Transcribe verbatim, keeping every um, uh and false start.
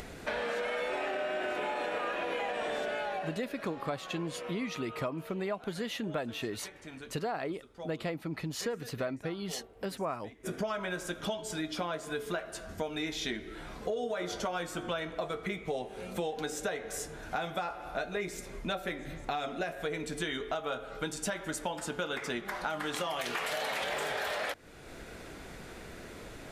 The difficult questions usually come from the opposition benches. Today, they came from Conservative M Ps as well. The Prime Minister constantly tries to deflect from the issue, always tries to blame other people for mistakes, and that at least nothing um, left for him to do other than to take responsibility and resign.